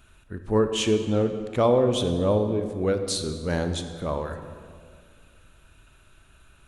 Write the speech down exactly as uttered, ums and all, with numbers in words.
Report should note colors and relative widths of bands of color.